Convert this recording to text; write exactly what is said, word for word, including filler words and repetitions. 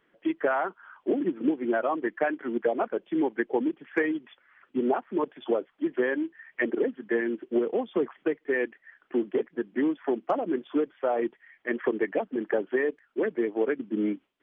Speaker, who is moving around the country with another team of the committee, said enough notice was given and residents were also expected to get the bills from Parliament's website and from the Government Gazette, where they've already been